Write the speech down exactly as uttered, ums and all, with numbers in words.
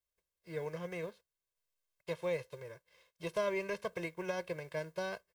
y a unos amigos. ¿Qué fue esto? Mira, yo estaba viendo esta película que me encanta,